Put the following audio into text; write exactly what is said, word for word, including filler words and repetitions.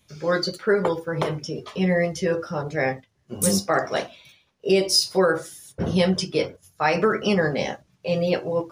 the board's approval for him to enter into a contract mm-hmm. with Sparklight. It's for f- him to get fiber internet, and it will